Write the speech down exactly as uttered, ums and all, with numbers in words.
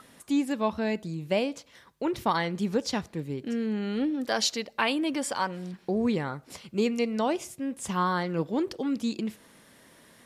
Diese Woche die Welt und vor allem die Wirtschaft bewegt. Mm, da steht einiges an. Oh ja, neben den neuesten Zahlen rund um die Inflation